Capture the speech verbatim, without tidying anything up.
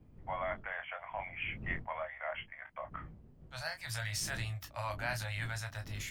alá teljesen hamis gép aláírást írtak. Az elképzelés szerint a gázai övezetet és